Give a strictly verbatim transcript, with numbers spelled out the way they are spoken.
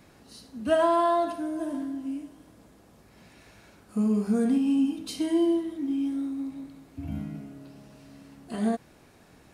About to love you, oh honey, turn me on.